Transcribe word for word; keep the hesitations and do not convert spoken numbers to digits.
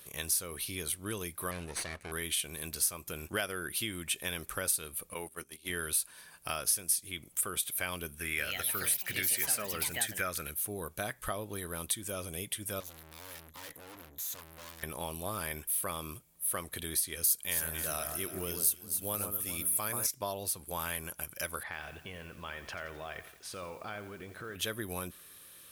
And so he has really grown this operation into something rather huge and impressive over the years uh, since he first founded the, uh, yeah, the first Caduceus Cellars in two thousand four, back probably around two thousand eight, two thousand nine, and online from from Caduceus, and uh, it was one of the finest bottles of wine I've ever had in my entire life. So I would encourage everyone